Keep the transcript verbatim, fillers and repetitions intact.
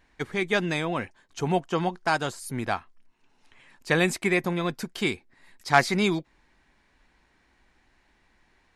회견 내용을 조목조목 따졌습니다. 젤렌스키 대통령은 특히 자신이